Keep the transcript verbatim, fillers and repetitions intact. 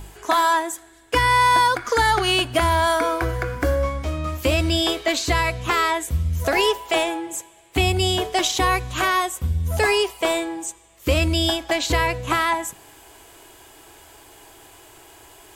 claws. Go, Chloe, go. Finny the shark has three fins. Finny the shark has three fins. Finny the shark has